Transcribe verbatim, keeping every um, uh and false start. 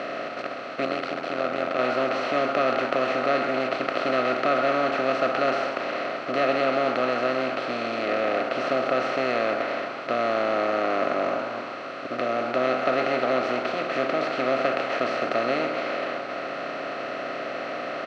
une équipe qui va bien, par exemple, si on parle du Portugal, une équipe qui n'avait pas vraiment, tu vois, sa place dernièrement dans les années qui, euh, qui sont passées euh, dans, dans, dans, avec les grandes équipes. Je pense qu'ils vont faire quelque chose cette année.